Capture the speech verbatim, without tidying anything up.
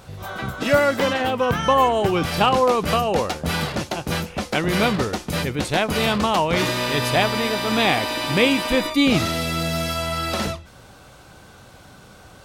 You're going to have a ball with Tower of Power. And remember, if it's happening on Maui, it's happening at the M A C, May fifteenth.